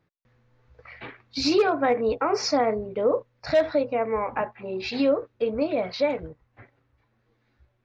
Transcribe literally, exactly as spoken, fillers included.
Giovanni Ansaldo, très fréquemment appelé Gio, est né à Gênes.